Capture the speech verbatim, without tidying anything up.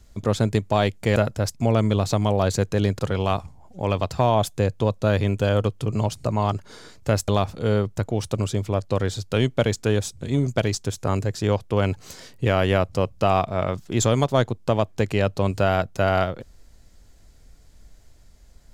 prosentin paikkeja. Tästä molemmilla samanlaiset elintorilla olevat haasteet, tuottajahintoja jouduttu nostamaan tästä kustannusinflaatorisesta ympäristöstä anteeksi, johtuen. Ja, ja tota, isoimmat vaikuttavat tekijät on tämä, tämä